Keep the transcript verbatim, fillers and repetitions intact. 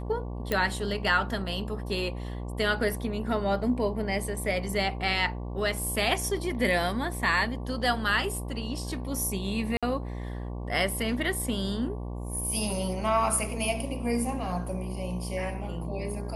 que eu acho legal também, porque tem uma coisa que me incomoda um pouco nessas séries, é, é o excesso de drama, sabe? Tudo é o mais triste possível. É sempre assim. Sim, nossa, é que nem aquele Grey's Anatomy, gente. É uma coisa